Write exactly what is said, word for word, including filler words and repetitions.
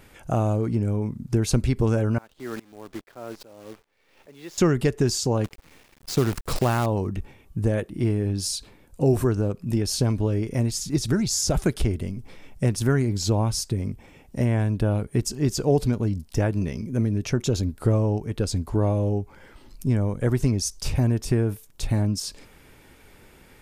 Uh, you know, there's some people that are not here anymore because of, and you just sort of get this like sort of cloud that is over the, the assembly, and it's it's very suffocating, and it's very exhausting, and uh, it's it's ultimately deadening. I mean, the church doesn't go, it doesn't grow, you know, everything is tentative, tense.